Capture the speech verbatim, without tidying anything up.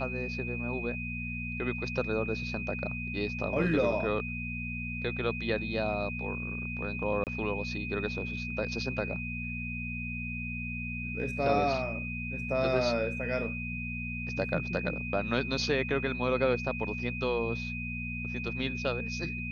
de ese B M W creo que cuesta alrededor de sesenta k. Y esta creo, creo, creo que lo pillaría por, por en color azul o algo así. Creo que eso, sesenta k. Está, está, Entonces, está caro. Está caro, está caro. No, no sé, creo que el modelo caro está por doscientos mil, ¿sabes?